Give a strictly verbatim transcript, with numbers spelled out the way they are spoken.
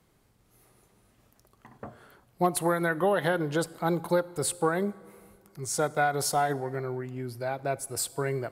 Once we're in there, go ahead and just unclip the spring and set that aside. We're going to reuse that. That's the spring that